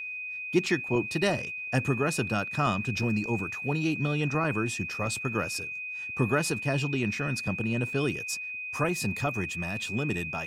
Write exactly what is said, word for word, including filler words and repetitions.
Get your quote today at Progressive dot com to join the over twenty-eight million drivers who trust Progressive. Progressive Casualty Insurance Company and Affiliates. Price and coverage match limited by